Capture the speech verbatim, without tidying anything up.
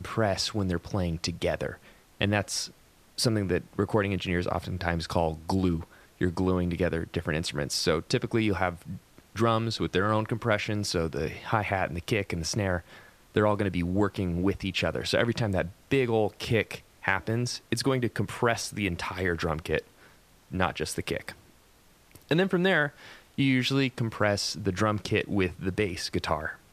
press when they're playing together. And that's something that recording engineers oftentimes call glue. You're gluing together different instruments. So typically you'll have drums with their own compression, so the hi-hat and the kick and the snare, they're all going to be working with each other. So every time that big old kick happens, it's going to compress the entire drum kit, not just the kick. And then from there, you usually compress the drum kit with the bass guitar.